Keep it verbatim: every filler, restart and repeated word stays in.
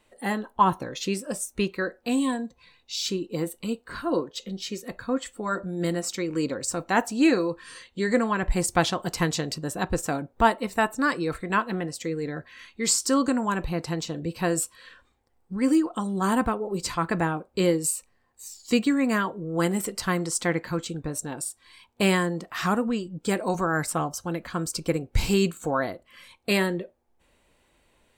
an author, she's a speaker, and she is a coach, and she's a coach for ministry leaders. So if that's you, you're going to want to pay special attention to this episode. But if that's not you, if you're not a ministry leader, you're still going to want to pay attention, because really a lot about what we talk about is figuring out when is it time to start a coaching business, and how do we get over ourselves when it comes to getting paid for it, and